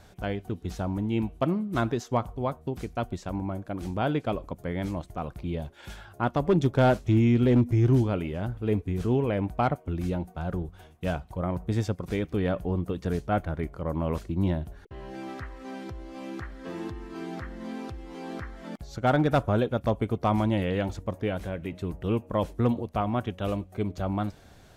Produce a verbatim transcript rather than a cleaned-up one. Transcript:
Kita itu bisa menyimpan, nanti sewaktu-waktu kita bisa memainkan kembali kalau kepengen nostalgia. Ataupun juga di lem biru kali ya, lem biru lempar beli yang baru ya, kurang lebih sih seperti itu ya untuk cerita dari kronologinya. Sekarang kita balik ke topik utamanya ya, yang seperti ada di judul, problem utama di dalam game zaman